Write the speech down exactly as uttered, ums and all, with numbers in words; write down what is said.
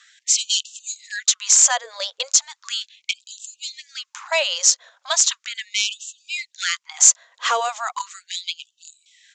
so that for her to be suddenly, intimately, and overwhelmingly praised must have been a matter for mere gladness, however overwhelming it were.